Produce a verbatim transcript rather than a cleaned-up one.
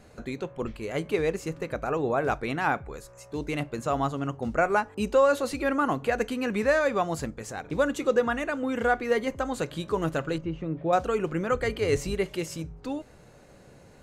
gratuitos, porque hay que ver si este catálogo vale la pena, pues si tú tienes pensado más o menos comprarla y todo eso. Así que mi hermano, quédate aquí en el video y vamos a empezar. Y bueno chicos, de manera muy rápida ya estamos aquí con nuestra PlayStation cuatro, y lo primero que hay que decir es que si tú